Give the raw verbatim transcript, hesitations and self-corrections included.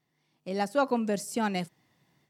e la sua conversione